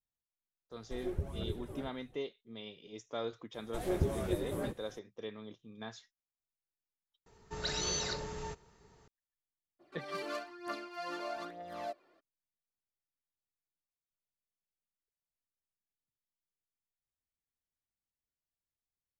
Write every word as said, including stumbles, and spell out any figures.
Entonces, eh, últimamente me he estado escuchando las canciones de Adele mientras entreno en el gimnasio.